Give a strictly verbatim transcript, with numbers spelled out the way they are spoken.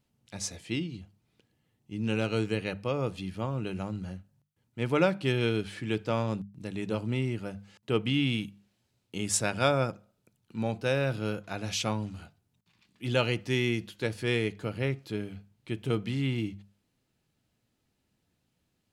à sa fille, il ne la reverrait pas vivant le lendemain. Mais voilà que fut le temps d'aller dormir. Tobie et Sarah montèrent à la chambre. Il aurait été tout à fait correct que Tobie